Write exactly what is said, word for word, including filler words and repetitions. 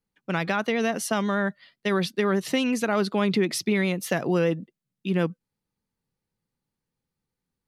When I got there that summer, there was there were things that I was going to experience that would, you know,